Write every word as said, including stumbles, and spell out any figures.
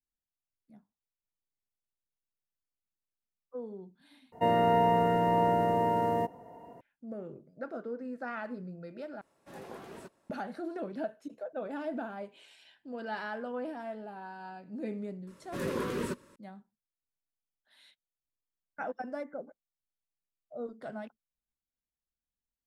Nhỉ? Ừ. Mở Double tutti ra thì mình mới biết là bài không nổi thật, chỉ có nổi hai bài, một là "Á Lôi", hai là "Người miền núi Chắc" nhỉ? Dạo gần đây cậu ừ, cậu nói